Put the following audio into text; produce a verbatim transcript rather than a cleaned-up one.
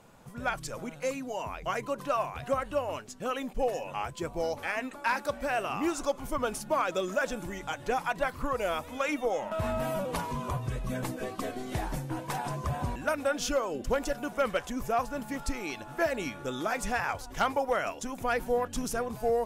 Laughter with A Y, I Got Die, Gardons, Helen Paul, Ajepo, and Acapella. Musical performance by the legendary Ada Ada Krona Flavor. London show, twentieth November two thousand fifteen. Venue, The Lighthouse, Camberwell, two five four two seven four